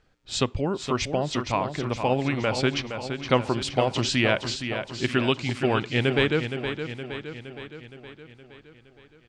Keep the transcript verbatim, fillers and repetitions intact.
Support for Sponsor Talk and the following message come from Sponsor C X. If you're looking for an innovative,